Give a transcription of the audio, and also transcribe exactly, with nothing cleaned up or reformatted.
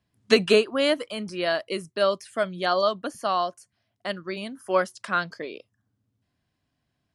The Gateway of India is built from yellow basalt and reinforced concrete.